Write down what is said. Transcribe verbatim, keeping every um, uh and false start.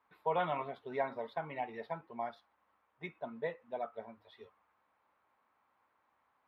Foren els estudiants del Seminari de Sant Tomàs, dit també de la Presentació.